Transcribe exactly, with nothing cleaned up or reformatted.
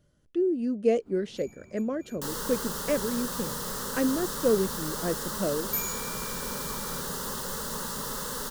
Do you get your shaker and march home as quick as ever you can. I must go with you, I suppose.